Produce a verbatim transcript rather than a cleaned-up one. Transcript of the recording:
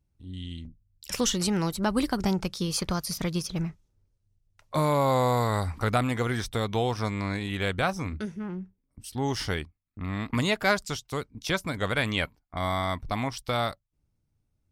И... Слушай, Дим, ну у тебя были когда-нибудь такие ситуации с родителями? Когда мне говорили, что я должен или обязан? Угу. Слушай, мне кажется, что, честно говоря, нет. Потому что